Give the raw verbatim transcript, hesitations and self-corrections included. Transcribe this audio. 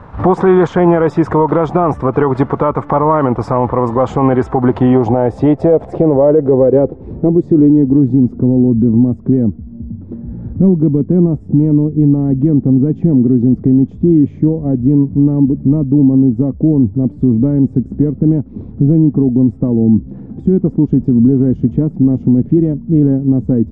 После лишения российского гражданства трех депутатов парламента самопровозглашенной Республики Южная Осетия в Цхинвале говорят об усилении грузинского лобби в Москве. ЛГБТ на смену иноагентам. Зачем грузинской мечте еще один надуманный закон? Обсуждаем с экспертами за некруглым столом. Все это слушайте в ближайший час в нашем эфире или на сайте.